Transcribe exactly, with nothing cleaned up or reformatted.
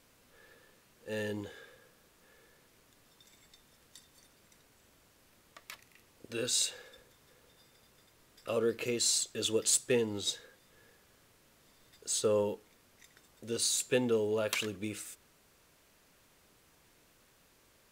and this outer case is what spins, so this spindle will actually be